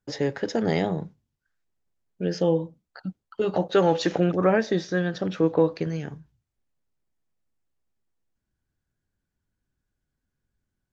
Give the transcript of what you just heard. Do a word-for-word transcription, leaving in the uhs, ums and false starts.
제일 크잖아요. 그래서 그, 그 걱정 없이 공부를 할 수 있으면 참 좋을 것 같긴 해요.